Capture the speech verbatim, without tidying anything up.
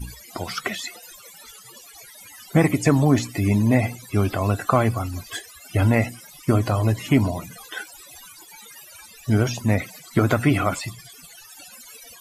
poskesi. Merkitse muistiin ne, joita olet kaivannut, ja ne, joita olet himoinut. Myös ne, joita vihasit.